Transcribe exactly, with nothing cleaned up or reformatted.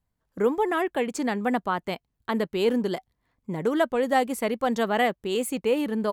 ரொம்ப நாள் கழிச்சு நண்பன பாத்தேன், அந்த பேருந்துல. நடுவுல பழுதாகி சரி பண்ற வரை பேசிட்டே இருந்தோம்.